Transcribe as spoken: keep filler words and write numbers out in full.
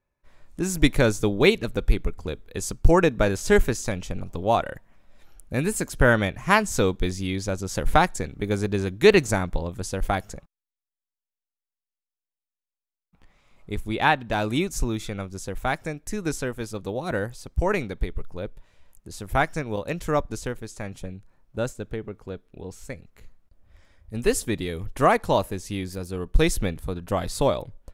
This is because the weight of the paperclip is supported by the surface tension of the water. In this experiment, hand soap is used as a surfactant because it is a good example of a surfactant. If we add a dilute solution of the surfactant to the surface of the water supporting the paperclip, the surfactant will interrupt the surface tension, thus the paperclip will sink. In this video, dry cloth is used as a replacement for the dry soil.